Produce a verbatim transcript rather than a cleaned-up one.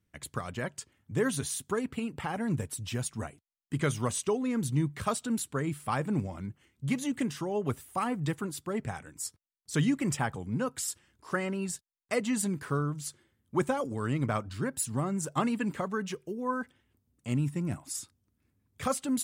next project, there's a spray paint pattern that's just right. Because Rust-Oleum's new Custom Spray five in one gives you control with five different spray patterns. So you can tackle nooks, crannies, edges, and curves without worrying about drips, runs, uneven coverage, or anything else. Custom